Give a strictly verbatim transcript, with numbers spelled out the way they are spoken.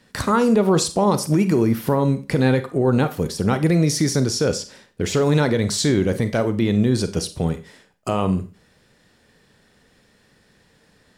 kind of response legally from Kinetic or Netflix. They're not getting these cease and desists. They're certainly not getting sued. I think that would be in news at this point. Um,